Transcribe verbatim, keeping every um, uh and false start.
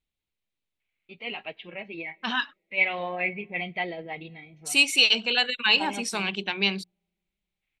Y te la apachurras y ya. Ajá. Pero es diferente a las de harina, eso. Sí, sí, es que las de maíz Son así son aquí opciones. también.